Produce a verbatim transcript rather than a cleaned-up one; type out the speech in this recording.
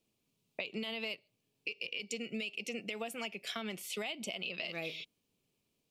right? None of it, it, it didn't make, it didn't, there wasn't like a common thread to any of it. Right.